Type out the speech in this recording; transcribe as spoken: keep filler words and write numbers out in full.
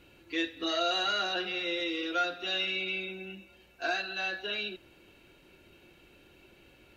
كالطاهرتين اللتين